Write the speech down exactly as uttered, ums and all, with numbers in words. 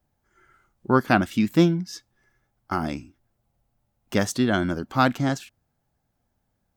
Work on a few things. I guested on another podcast.